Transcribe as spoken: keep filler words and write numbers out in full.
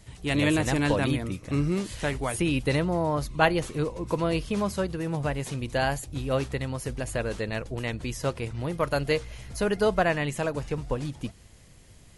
Y a nivel nacional política. También. Uh-huh, tal cual. Sí, tenemos varias, como dijimos, hoy tuvimos varias invitadas y hoy tenemos el placer de tener una en piso que es muy importante, sobre todo para analizar la cuestión política.